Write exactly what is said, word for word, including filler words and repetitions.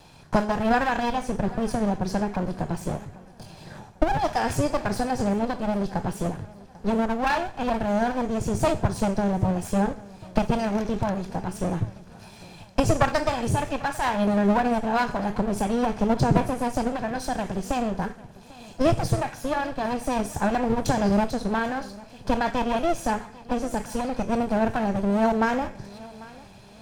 con derribar barreras y prejuicios de las personas con discapacidad. Una de cada siete personas en el mundo tienen discapacidad, y en Uruguay hay alrededor del dieciséis por ciento de la población que tiene algún tipo de discapacidad. Es importante analizar qué pasa en los lugares de trabajo, en las comisarías, que muchas veces ese número no se representa. Y esta es una acción que a veces hablamos mucho de los derechos humanos, que materializa esas acciones que tienen que ver con la dignidad humana